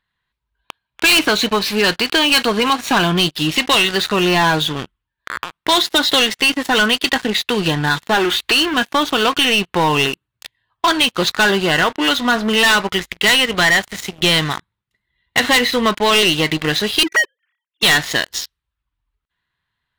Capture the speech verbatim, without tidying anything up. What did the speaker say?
Πλήθος υποψηφιότητων για το Δήμο Θεσσαλονίκης. Οι πολίτες σχολιάζουν. Πώς θα στολιστεί η Θεσσαλονίκη τα Χριστούγεννα? Θα λουστεί με φως ολόκληρη η πόλη. Ο Νίκος Καλογερόπουλος μας μιλά αποκλειστικά για την παράσταση Γκέμα. Ευχαριστούμε πολύ για την προσοχή σας. Γεια σας.